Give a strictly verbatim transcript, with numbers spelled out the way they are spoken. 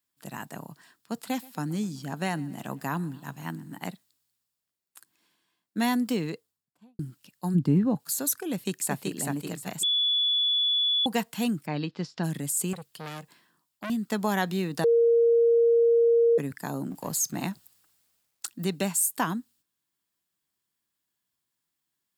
och få träffa nya vänner och gamla vänner. Men du, tänk om du också skulle fixa till en liten fest. Våga tänka i lite större cirklar och inte bara bjuda brukar umgås med. Det bästa